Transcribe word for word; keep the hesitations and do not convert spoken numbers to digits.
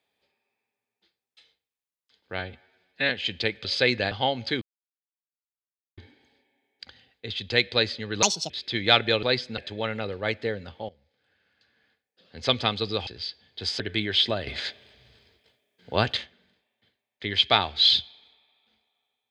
Right? And it should take place, say that, home too. It should take place in your relationships too. You ought to be able to place that to one another right there in the home. And sometimes those are the horses to say to be your slave. What? To your spouse.